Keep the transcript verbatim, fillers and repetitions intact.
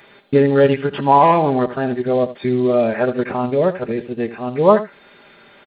getting ready for tomorrow, and we're planning to go up to uh, Head of the Condor, Cabeza de Condor,